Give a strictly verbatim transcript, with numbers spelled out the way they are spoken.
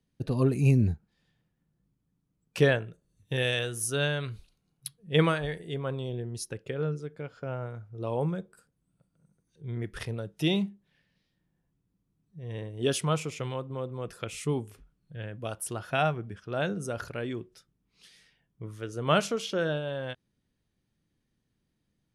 את all in. כן, זה, אם, אם אני מסתכל על זה ככה לעומק, מבחינתי, יש משהו שמאוד מאוד מאוד חשוב בהצלחה ובכלל, זה אחריות. וזה משהו ש...